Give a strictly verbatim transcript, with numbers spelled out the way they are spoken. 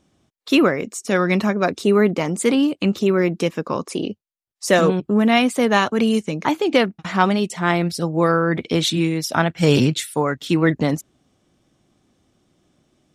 keywords. So we're going to talk about keyword density and keyword difficulty. So mm-hmm. when I say that, what do you think? I think of how many times a word is used on a page for keyword density.